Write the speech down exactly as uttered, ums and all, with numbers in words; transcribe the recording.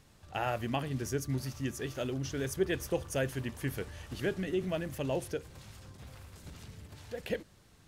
Ah, wie mache ich denn das jetzt? Muss ich die jetzt echt alle umstellen? Es wird jetzt doch Zeit für die Pfiffe. Ich werde mir irgendwann im Verlauf der... Der Camp...